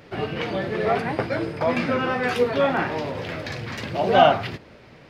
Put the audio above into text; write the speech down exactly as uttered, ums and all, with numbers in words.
Bóng